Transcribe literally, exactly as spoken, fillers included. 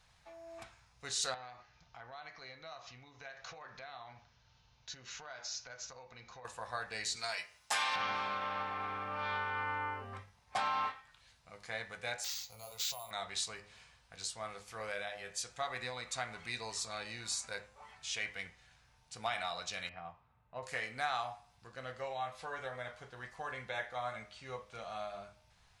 which, uh, ironically enough, you move that chord down two frets, that's the opening chord for Hard Day's Night. Okay, but that's another song, obviously. I just wanted to throw that at you. It's probably the only time the Beatles uh, use that shaping, to my knowledge anyhow. Okay, now we're going to go on further. I'm going to put the recording back on and cue up the uh,